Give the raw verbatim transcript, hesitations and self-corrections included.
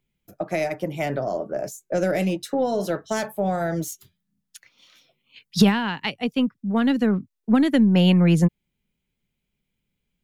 okay, I can handle all of this? Are there any tools or platforms? Yeah, I, I think one of the one of the main reasons